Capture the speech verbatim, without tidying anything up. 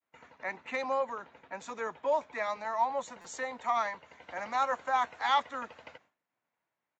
and came over, and so they're both down there almost at the same time. And a matter of fact, after